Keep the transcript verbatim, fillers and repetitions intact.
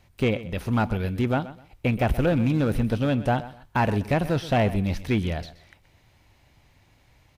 que, de forma preventiva, encarceló en mil novecientos noventa a Ricardo Sáez Inestrillas,